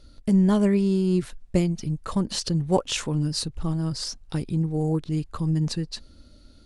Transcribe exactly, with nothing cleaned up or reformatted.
Another eve bent in constant watchfulness upon us, I inwardly commented.